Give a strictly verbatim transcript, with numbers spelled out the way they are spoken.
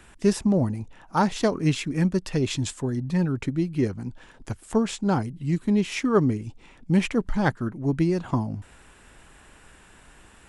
This morning I shall issue invitations for a dinner to be given. The first night you can assure me Mister Packard will be at home.